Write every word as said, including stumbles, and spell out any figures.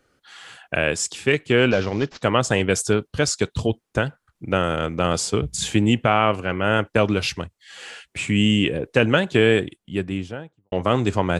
Euh, ce qui fait que la journée, tu commences à investir presque trop de temps dans, dans ça. Tu finis par vraiment perdre le chemin. Puis, euh, tellement qu'il y a des gens qui vont vendre des formations